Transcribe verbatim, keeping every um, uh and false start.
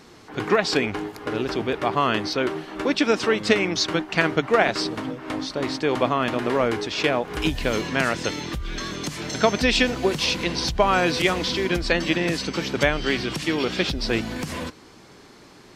Progressing, but a little bit behind. So which of the three teams can progress or stay still behind on the road to Shell Eco Marathon? A competition which inspires young students, engineers to push the boundaries of fuel efficiency